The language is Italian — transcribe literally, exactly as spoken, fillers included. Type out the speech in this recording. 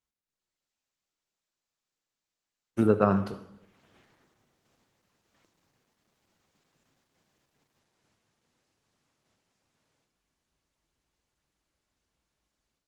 Da tanto.